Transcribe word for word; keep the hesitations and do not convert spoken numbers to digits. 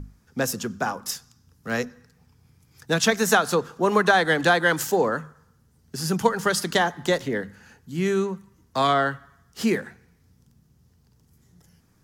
Message about, right? Now check this out. So one more diagram, diagram four. This is important for us to get here. You are here.